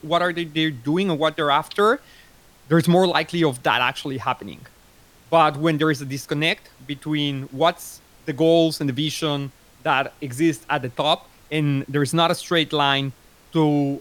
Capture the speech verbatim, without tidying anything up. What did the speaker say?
what are they they're doing and what they're after, there's more likely of that actually happening. But when there is a disconnect between what's the goals and the vision that exist at the top, and there's not a straight line to